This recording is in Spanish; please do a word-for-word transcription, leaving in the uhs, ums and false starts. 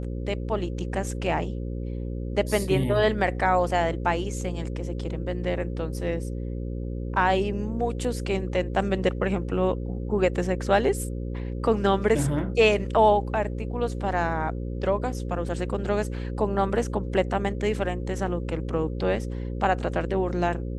de políticas que hay, dependiendo sí. del mercado, o sea, del país en el que se quieren vender. Entonces, hay muchos que intentan vender, por ejemplo, juguetes sexuales con nombres que, o artículos para drogas, para usarse con drogas, con nombres completamente diferentes a lo que el producto es, para tratar de burlar